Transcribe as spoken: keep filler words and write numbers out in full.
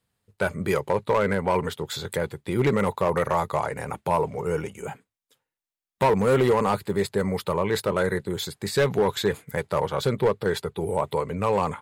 että biopolttoaineen valmistuksessa käytettiin ylimenokauden raaka-aineena palmuöljyä. Palmuöljy on aktivistien mustalla listalla erityisesti sen vuoksi, että osa sen tuottajista tuhoaa toiminnallaan